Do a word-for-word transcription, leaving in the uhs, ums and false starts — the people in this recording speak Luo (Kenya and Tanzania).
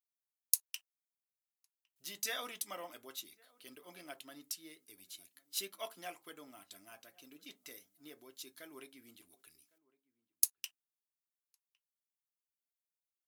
Ji te orit marom e bwo chik, kendo onge ng'at manitie e wi chik. Chik ok nyal kwedo ng'ato ang'ata, kendo ji te ni e bwo chik kaluwore gi winjruokni.